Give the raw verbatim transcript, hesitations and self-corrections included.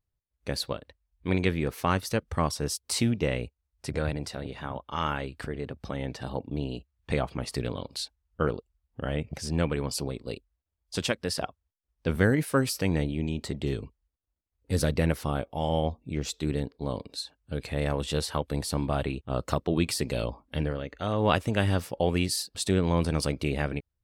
guess what? I'm going to give you a five-step process today to go ahead and tell you how I created a plan to help me pay off my student loans early, right? Because nobody wants to wait late. So check this out. The very first thing that you need to do is identify all your student loans. Okay, I was just helping somebody a couple weeks ago, and they're like, oh, I think I have all these student loans. And I was like, do you have any